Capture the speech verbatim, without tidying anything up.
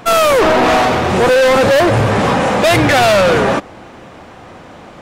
What do you want to do? Bingo!